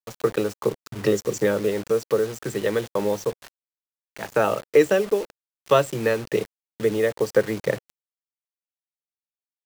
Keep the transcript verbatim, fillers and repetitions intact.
porque los, porque los cocinan bien. Entonces por eso es que se llama el famoso casado. Es algo fascinante venir a Costa Rica